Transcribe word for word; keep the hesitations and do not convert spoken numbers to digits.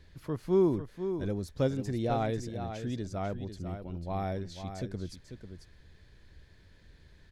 For food, for food, that it was pleasant it to the eyes, and a tree desirable to make one wise. She took of its